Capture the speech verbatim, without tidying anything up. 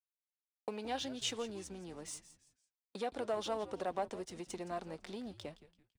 У меня же ничего не изменилось. Я продолжала подрабатывать в ветеринарной клинике,